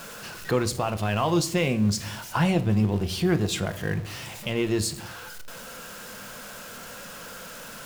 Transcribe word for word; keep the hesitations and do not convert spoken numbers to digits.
go to Spotify and all those things, I have been able to hear this record, and it is